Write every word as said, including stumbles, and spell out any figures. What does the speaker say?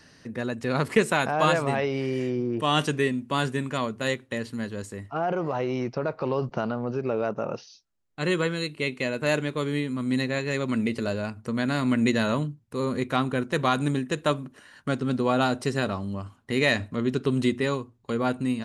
गलत जवाब के साथ पांच अरे दिन भाई। पांच दिन पांच दिन का होता है एक टेस्ट मैच वैसे। अरे भाई थोड़ा क्लोज था ना, मुझे लगा था बस। अरे भाई मैं क्या कह रहा था यार, मेरे को अभी मम्मी ने कहा कि एक बार मंडी चला जा, तो मैं ना मंडी जा रहा हूँ, तो एक काम करते बाद में मिलते तब मैं तुम्हें दोबारा अच्छे से हराऊंगा, ठीक है? अभी तो तुम जीते हो, कोई बात नहीं।